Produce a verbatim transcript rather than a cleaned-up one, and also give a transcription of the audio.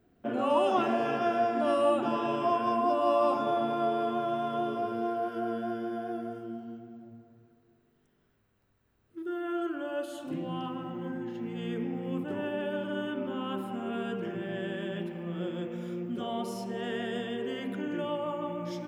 Danser les cloches